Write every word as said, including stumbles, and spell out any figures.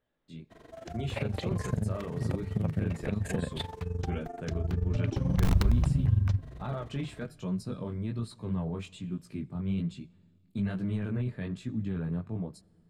nieświadczące wcale o złych intencjach osób, które tego typu rzeczy mówią policji, a raczej świadczące o niedoskonałości ludzkiej pamięci i nadmiernej chęci udzielenia pomocy.